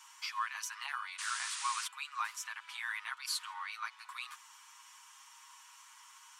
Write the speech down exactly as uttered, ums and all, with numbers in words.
Short as the narrator, as well as green lights that appear in every story, like the green...